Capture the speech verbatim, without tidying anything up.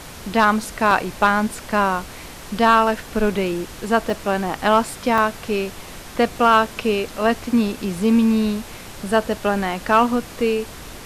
dámská i pánská, dále v prodeji zateplené elasťáky, tepláky letní i zimní, zateplené kalhoty,